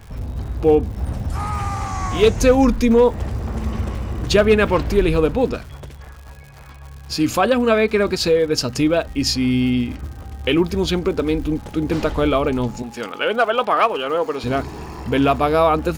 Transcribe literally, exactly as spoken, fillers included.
Pues... Y este último ya viene a por ti el hijo de puta. Si fallas una vez creo que se desactiva. Y si el último siempre también tú, tú intentas cogerlo ahora y no funciona. Deben de haberlo apagado, ya no veo, pero será verlo apagado antes